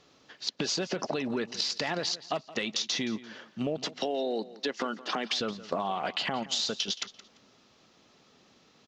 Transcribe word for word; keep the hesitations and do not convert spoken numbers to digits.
specifically with status updates to multiple different types of uh, accounts, such as